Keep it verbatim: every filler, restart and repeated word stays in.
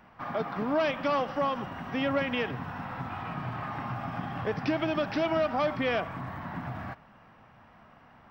A great goal from the Iranian. It's given them a glimmer of hope here.